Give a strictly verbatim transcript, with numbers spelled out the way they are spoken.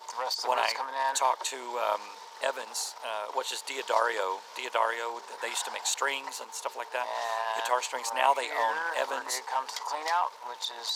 the rest of when I coming in. talked to um, Evans, uh, which is Diodario. Diodario, they used to make strings and stuff like that, and guitar strings. Right now they here, own Evans. Here comes the clean out, which is